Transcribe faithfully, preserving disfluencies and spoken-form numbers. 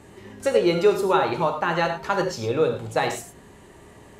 这个研究出来以后，大家他的结论不再